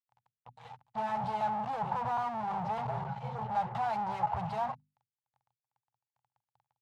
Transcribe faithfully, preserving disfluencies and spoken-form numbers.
wanjye yambwiye ko bankunze natangiye kujya